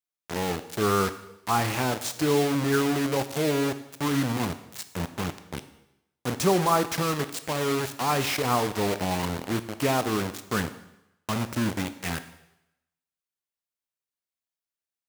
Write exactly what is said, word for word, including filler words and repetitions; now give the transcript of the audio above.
Oh, sir, I have still nearly the whole three months in front of me. Until my term expires, I shall go on with gathering strength unto the end.